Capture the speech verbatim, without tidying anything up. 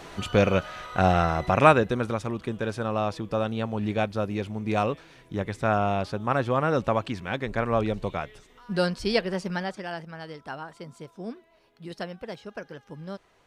per eh, parlar de temes de la salut que interessen a la ciutadania molt lligats a Dies Mundial i aquesta setmana, Joana, del tabaquisme, eh, que encara no l'havíem tocat. Doncs sí, aquesta setmana serà la setmana del tabac sense fum, justament per això, perquè el fum no